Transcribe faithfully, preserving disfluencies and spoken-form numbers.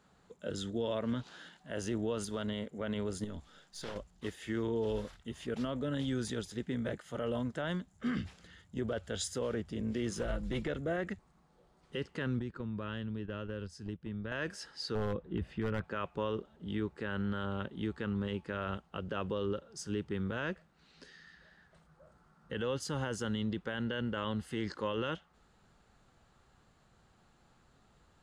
as warm as it was when it when it was new. So if you if you're not gonna use your sleeping bag for a long time, you better store it in this uh, bigger bag. It can be combined with other sleeping bags, so if you're a couple, you can uh, you can make a, a double sleeping bag. It also has an independent downfill collar.